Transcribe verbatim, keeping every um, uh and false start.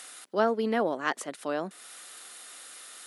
Well, we know all that, said Foyle.